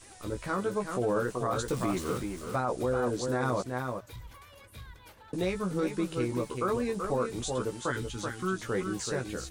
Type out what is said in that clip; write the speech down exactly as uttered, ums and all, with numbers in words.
On the count of a four across the Beaver, about where it is now, the neighborhood became of early importance to the French as a fur trading center.